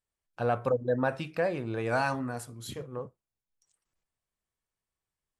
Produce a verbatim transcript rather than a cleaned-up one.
a la problemática y le da una solución, ¿no?